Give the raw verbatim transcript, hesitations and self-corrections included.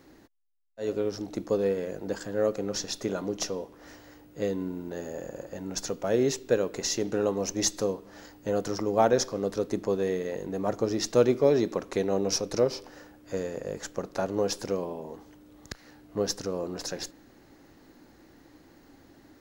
Yo creo que es un tipo de, de género que no se estila mucho en, eh, en nuestro país, pero que siempre lo hemos visto en otros lugares con otro tipo de, de marcos históricos, y por qué no nosotros eh, exportar nuestro, nuestro, nuestra historia.